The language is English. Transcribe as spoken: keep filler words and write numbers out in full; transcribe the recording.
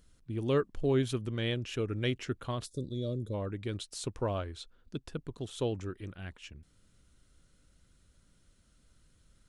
The alert poise of the man showed a nature constantly on guard against surprise, the typical soldier in action.